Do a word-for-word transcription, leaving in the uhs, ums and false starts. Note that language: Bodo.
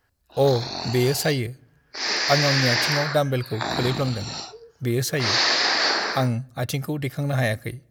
अ', बेयो सायो। आं आंनि आथिंआव डाम्बेलखौ खोलैफ्लांदों, बेयो सायो। आं आथिंखौ दैखांनो हायाखै।